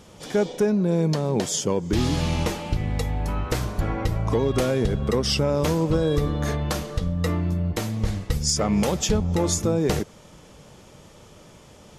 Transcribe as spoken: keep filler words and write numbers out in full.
Kad te nema u sobi, ko da je prošao vek, samoća postaje